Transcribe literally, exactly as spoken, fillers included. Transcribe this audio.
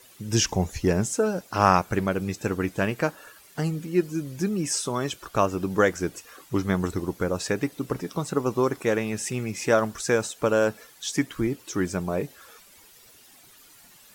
desconfiança à primeira-ministra britânica em dia de demissões por causa do Brexit. Os membros do grupo eurocético do Partido Conservador querem assim iniciar um processo para destituir Theresa May.